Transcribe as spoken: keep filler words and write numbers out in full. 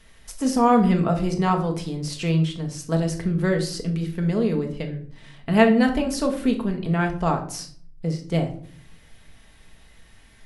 Let's disarm him of his novelty and strangeness. Let us converse and be familiar with him, and have nothing so frequent in our thoughts as death.